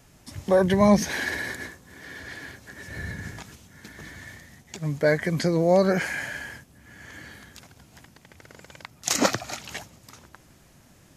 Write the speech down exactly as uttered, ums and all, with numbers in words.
largemouth. Get them back into the water.